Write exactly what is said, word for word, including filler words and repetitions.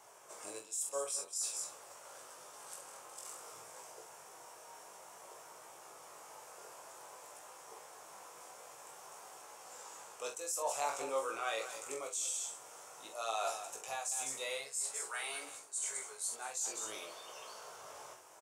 and the dispersives. But this all happened overnight. Pretty much uh, the past few days, it rained, the street was nice and green.